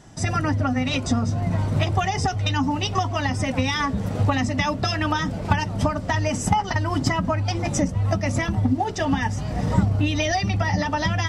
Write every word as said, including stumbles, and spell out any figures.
Hacemos nuestros derechos. Es por eso que nos unimos con la C T A, con la C T A Autónoma, para fortalecer la lucha, porque es necesario que seamos mucho más. Y le doy mi, la palabra